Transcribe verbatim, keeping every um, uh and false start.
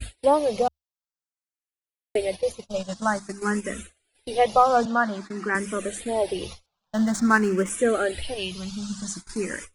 Long ago, he anticipated life in London. He had borrowed money from Grandfather Smallweed, and this money was still unpaid when he had disappeared.